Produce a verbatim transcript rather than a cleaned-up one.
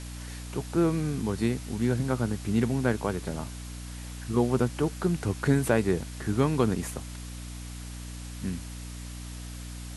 조금 뭐지 우리가 생각하는 비닐봉다리 과자 있잖아. 그거보다 조금 더 큰 사이즈 그건 거는 있어. 음.